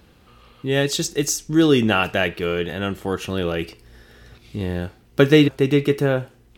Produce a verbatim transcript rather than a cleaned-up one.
Yeah, it's just it's really not that good, and unfortunately, like, yeah. But they they did get to